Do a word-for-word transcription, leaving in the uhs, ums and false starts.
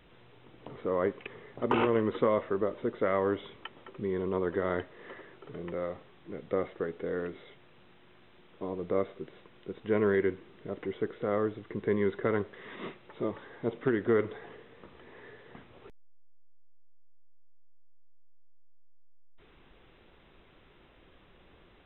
So I, I've been running the saw for about six hours, me and another guy, and uh, that dust right there is all the dust that's, that's generated after six hours of continuous cutting. So that's pretty good.